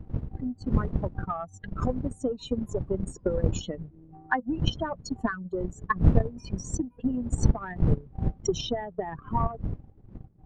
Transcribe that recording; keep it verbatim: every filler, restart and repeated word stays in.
Welcome to my podcast, Conversations of Inspiration. I've reached out to founders and those who simply inspire me to share their hard